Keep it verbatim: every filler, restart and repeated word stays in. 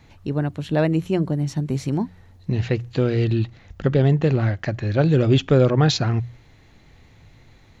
y bueno, pues la bendición con el Santísimo. En efecto, el, propiamente la Catedral del Obispo de Roma, San